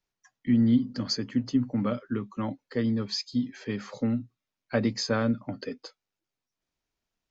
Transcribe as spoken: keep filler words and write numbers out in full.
Uni dans cet ultime combat, le clan Kalinovski fait front, Aleksahan en tête.